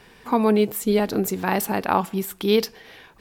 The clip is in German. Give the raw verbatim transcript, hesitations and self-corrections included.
kommuniziert und sie weiß halt auch, wie es geht.